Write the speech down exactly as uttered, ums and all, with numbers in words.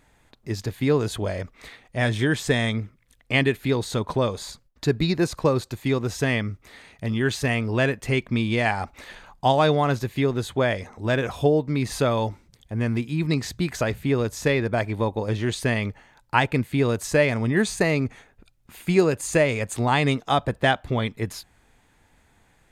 is to feel this way, as you're saying, and it feels so close. To be this close, to feel the same, and you're saying, let it take me, yeah. All I want is to feel this way. Let it hold me so. And then the evening speaks, I feel it say, the backing vocal, as you're saying, I can feel it say. And when you're saying, feel it say, it's lining up at that point. It's